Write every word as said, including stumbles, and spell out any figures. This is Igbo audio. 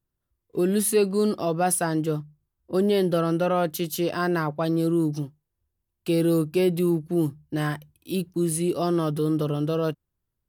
Olusegun Obasanjo, onye ndọrọndọrọ ọchịchị a na-akwanyere ùgwù, kere òkè dị ukwuu na ịkpụzi ọnọdụ ndọrọndọrọ ọchịchị.